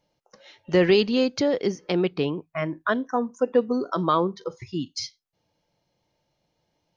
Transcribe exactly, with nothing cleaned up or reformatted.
The radiator is emitting an uncomfortable amount of heat.